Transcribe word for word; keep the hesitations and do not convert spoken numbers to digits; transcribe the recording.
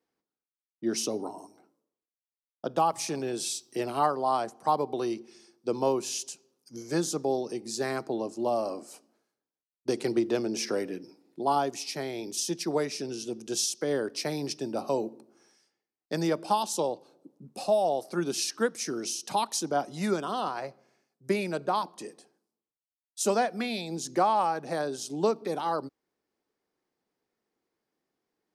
You're so wrong. Adoption is, in our life, probably the most visible example of love that can be demonstrated. Lives changed, situations of despair changed into hope. And the Apostle Paul, through the Scriptures, talks about you and I being adopted. So that means God has looked at our